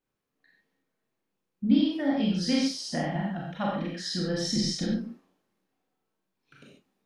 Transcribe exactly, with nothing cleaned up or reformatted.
Neither exists there a public sewer system.